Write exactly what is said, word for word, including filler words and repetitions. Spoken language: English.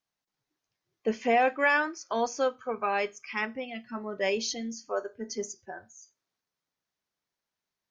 The fairgrounds also provides camping accommodations for the participants.